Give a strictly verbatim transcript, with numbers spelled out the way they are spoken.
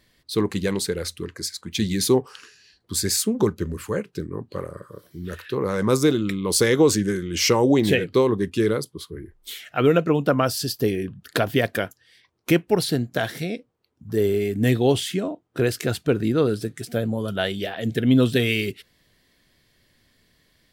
solo que ya no serás tú el que se escuche. Y eso, pues es un golpe muy fuerte, ¿no? Para un actor. Además de los egos y del showing sí. y de todo lo que quieras, pues oye. A ver, una pregunta más este, cardíaca. ¿Qué porcentaje de negocio crees que has perdido desde que está de moda la I A en términos de